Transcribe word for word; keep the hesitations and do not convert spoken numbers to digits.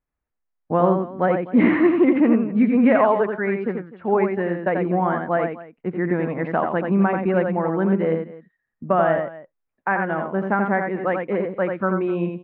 Well, like, you can you can get all the creative choices that you want, like, if you're doing it yourself. Like, you might be, like, more limited, but, I don't know, the soundtrack is, like, it, like, for me,